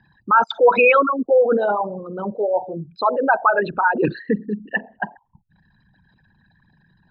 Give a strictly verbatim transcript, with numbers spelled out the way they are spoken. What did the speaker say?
Mas correr eu não corro, não, não corro. Só dentro da quadra de pádel.